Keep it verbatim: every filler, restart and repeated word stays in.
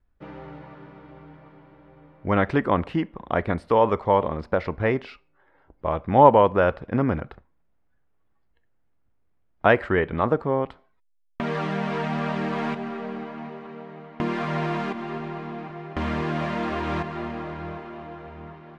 When I click on Keep, I can store the code on a special page, but more about that in a minute. I create another code.